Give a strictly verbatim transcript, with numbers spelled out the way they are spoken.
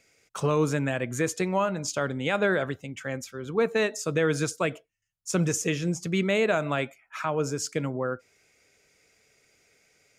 closing that existing one and starting the other. Everything transfers with it. So there was just like some decisions to be made on like, how is this going to work?